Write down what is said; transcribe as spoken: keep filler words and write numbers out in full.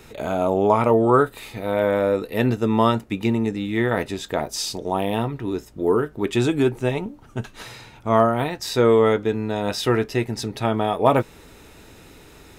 Uh, a lot of work. Uh, end of the month, beginning of the year, I just got slammed with work, which is a good thing. All right, so I've been uh, sort of taking some time out. A lot of